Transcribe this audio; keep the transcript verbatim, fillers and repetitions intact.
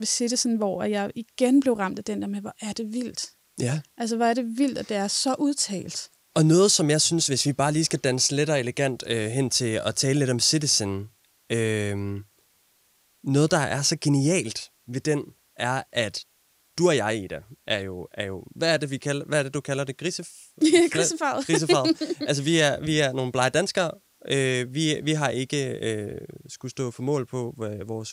vil sige det sådan, hvor jeg igen blev ramt af den der med, hvor er det vildt. Ja. Altså, hvor er det vildt, at det er så udtalt. Og noget, som jeg synes, hvis vi bare lige skal danse let og elegant øh, hen til at tale lidt om Citizen, øh, noget, der er så genialt ved den, er, at du og jeg, Ida, er jo, er jo hvad er det, vi kalder, hvad er det, du kalder det? Grisef- ja, grisefarvet. Grisefarvet. Altså, vi er, vi er nogle blege danskere. Øh, vi, vi har ikke øh, skulle stå for mål på vores